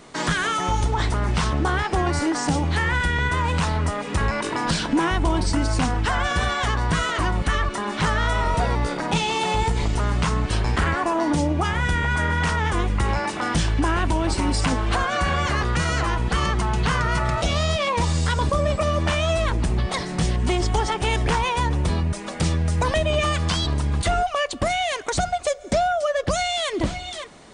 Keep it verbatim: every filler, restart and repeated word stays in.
Oh, my voice is so high. My voice is so high, high, high, high. And I don't know why. My voice is so high, high, high. Yeah, I'm a fully grown man. This voice I can't plan. Or maybe I eat too much bran or something to do with a gland.